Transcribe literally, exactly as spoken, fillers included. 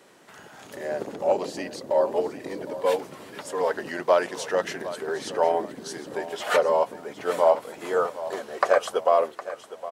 And all the seats are molded into the boat. It's sort of like a unibody construction. It's very strong. You can see that they just cut off, they trim off here, and they attach the bottoms, attach the bottom.